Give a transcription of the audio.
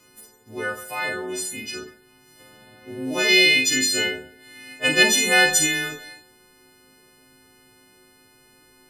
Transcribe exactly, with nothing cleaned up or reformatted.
where fire was featured. Way too simple. And then she had to